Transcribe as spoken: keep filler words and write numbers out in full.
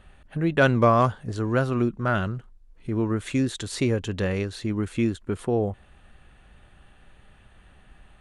Henry Dunbar is a resolute man. He will refuse to see her today as he refused before.